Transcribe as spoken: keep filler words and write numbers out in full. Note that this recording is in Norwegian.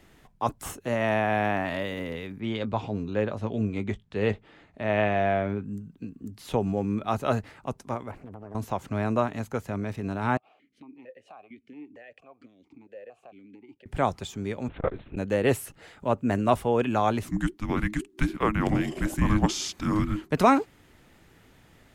at eh, vi behandler altså, unge gutter eh, som om at, at, at hva var det han sa for noe igjen da? Jeg skal se om jeg finner det her. Sånn, kjære gutter, det er ikke noe galt med dere, selv om dere ikke prater så mye om følelsene deres, og at mennene får la liksom gutter være gutter, er det jo han egentlig sier. Det er det verste jeg hører. Vet du hva?